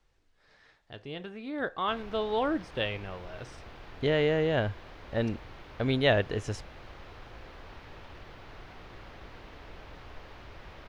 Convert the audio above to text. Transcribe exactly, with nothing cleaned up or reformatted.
At the end of the year, on the Lord's Day, no less. Yeah, yeah, yeah. And, I mean, yeah, it's just...